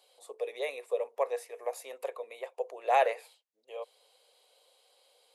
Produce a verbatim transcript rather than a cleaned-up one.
súper bien y fueron, por decirlo así, entre comillas, populares. Yo